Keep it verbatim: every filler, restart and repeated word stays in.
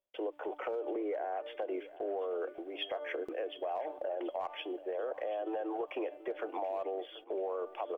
to look concurrently at studies for restructure as well and options there, and then looking at different models for public